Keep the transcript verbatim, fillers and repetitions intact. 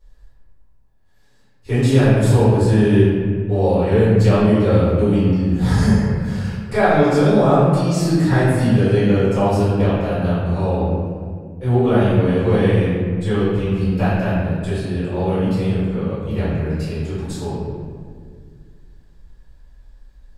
天气还不错，可是我有点焦虑的录音日。干，我昨天晚上第一次开自己的这个招生表单，然后，哎、欸，我本来以为会就平平淡淡的，就是偶尔一天有个一两个人填就不错。